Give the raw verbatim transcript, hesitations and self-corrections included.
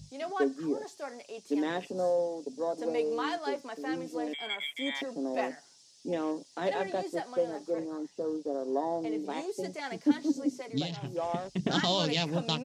You know what? I want to start an A T M the national, the Broadway, to make my life, my family's life, and our future national, better. You know, I, I've got this thing of getting on shows that are long. And if lasting. You sit down and consciously say to yourself, yeah. oh, yeah, we'll talk